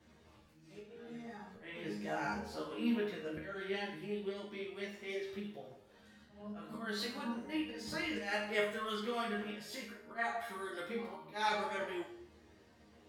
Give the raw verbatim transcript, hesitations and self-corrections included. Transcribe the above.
Amen. Praise God. So even to the very end, he will be with his people. Of course, he wouldn't need to say that if there was going to be a secret rapture and the people of God were going to be